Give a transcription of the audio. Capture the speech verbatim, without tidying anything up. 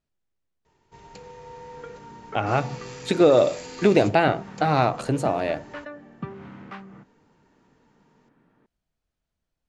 啊，这个六点半啊，很早哎。